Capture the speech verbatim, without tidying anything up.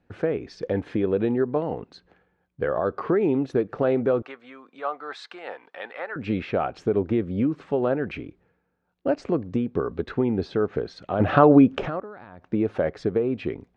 your face and feel it in your bones. There are creams that claim they'll give you younger skin and energy shots that'll give youthful energy. Let's look deeper between the surface on how we counteract the effects of aging.